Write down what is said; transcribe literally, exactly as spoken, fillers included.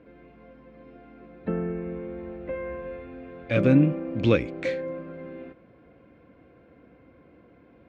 Evan Blake.